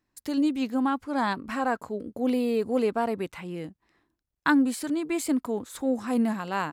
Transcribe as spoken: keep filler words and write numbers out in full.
हस्टेलनि बिगोमाफोरा भाराखौ गले गले बारायबाय थायो, आं बिसोरनि बेसेनखौ सहायनो हाला।